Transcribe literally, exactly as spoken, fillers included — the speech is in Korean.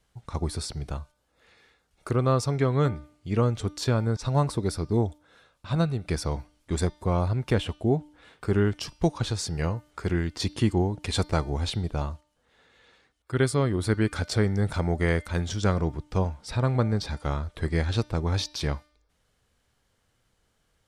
가고 있었습니다. 그러나 성경은 이런 좋지 않은 상황 속에서도 하나님께서 요셉과 함께 하셨고 그를 축복하셨으며 그를 지키고 계셨다고 하십니다. 그래서 요셉이 갇혀있는 감옥의 간수장으로부터 사랑받는 자가 되게 하셨다고 하시지요.